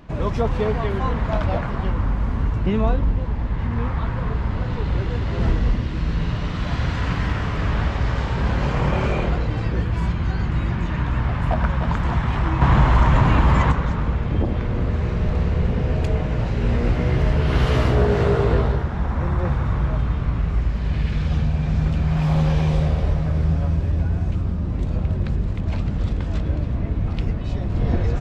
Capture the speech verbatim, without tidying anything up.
Yok yok çevir çevir. Benim abi.